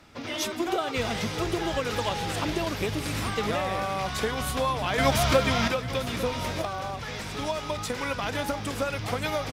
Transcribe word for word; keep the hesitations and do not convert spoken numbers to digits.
십 분도 아니에요. 한 육 분 정도 걸렸던 것 같아요. 삼 대 오로 계속 이기기 때문에. 야, 제우스와 와이럭스까지 올렸던 이 선수가 또 한 번 재물로 마녀삼총사를 겨냥하고